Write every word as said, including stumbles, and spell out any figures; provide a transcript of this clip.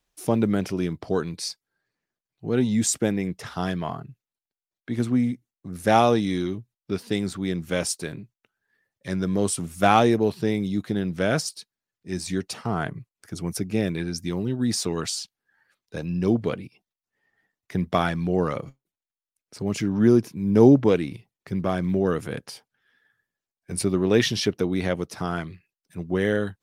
fundamentally important? What are you spending time on? Because we value the things we invest in. And the most valuable thing you can invest is your time. Because once again, it is the only resource that nobody can buy more of. So I want you to really, nobody can buy more of it. And so the relationship that we have with time and where